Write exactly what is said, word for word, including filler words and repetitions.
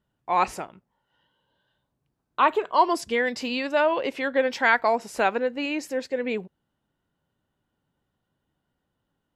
Awesome. I can almost guarantee you, though, if you're going to track all seven of these, there's going to be